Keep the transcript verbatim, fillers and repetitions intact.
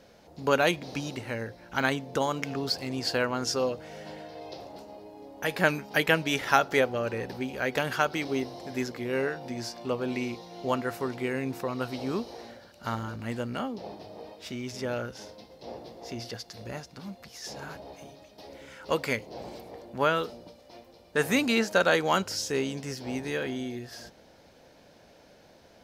but I beat her and I don't lose any servants, so I can I can be happy about it. We, I can happy with this girl, this lovely, wonderful girl in front of you, and I don't know. She's just she's just the best. Don't be sad, baby. Okay, well, the thing is that I want to say in this video is